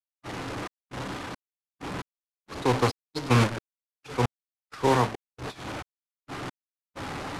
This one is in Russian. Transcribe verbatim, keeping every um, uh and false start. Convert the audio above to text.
кто-то создан, чтобы хорошо работать.